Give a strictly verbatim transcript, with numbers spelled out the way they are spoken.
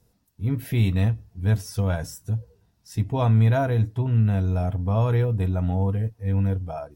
Infine, verso est, si può ammirare il tunnel arboreo dell'Amore e un erbario.